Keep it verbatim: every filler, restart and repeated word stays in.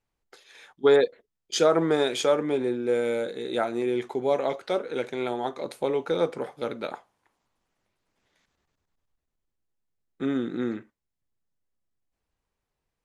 وشرم شرم لل يعني للكبار اكتر، لكن لو معاك اطفال وكده تروح غردقة. امم.